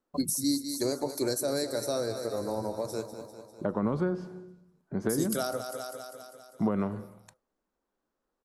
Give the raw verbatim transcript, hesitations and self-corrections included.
Y sí, yo me postulé a esa beca, ¿sabes? Pero no, no pasé. ¿La conoces? ¿En Sí, serio? claro. Bueno,